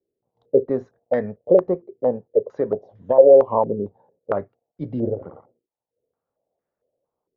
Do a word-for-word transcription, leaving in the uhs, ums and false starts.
It is enclitic and exhibits vowel harmony like idir.